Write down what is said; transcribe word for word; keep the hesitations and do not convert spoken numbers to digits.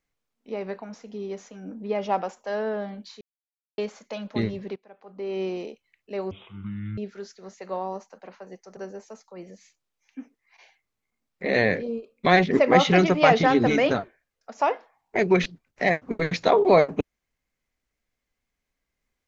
E aí vai conseguir, assim, viajar bastante, ter esse tempo E- livre para poder ler os livros que você gosta, para fazer todas essas coisas. É, E mas, você mas gosta tirando de essa parte viajar de ler, também? tá? Só? É, gost, é, gostar eu gosto.